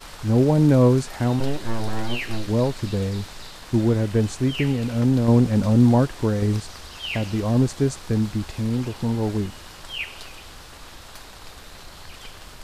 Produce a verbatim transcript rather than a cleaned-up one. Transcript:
No one knows how many are alive and well today who would have been sleeping in unknown and unmarked graves had the armistice been detained a single week.